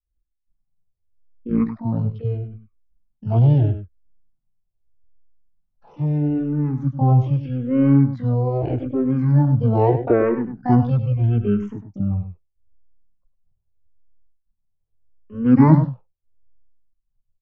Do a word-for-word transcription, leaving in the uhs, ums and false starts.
Headphone के नहीं, कौन सी चीजें जो ऐसी कौन सी चीजें हम दीवार पर करके भी नहीं देख सकते हैं। मिरर,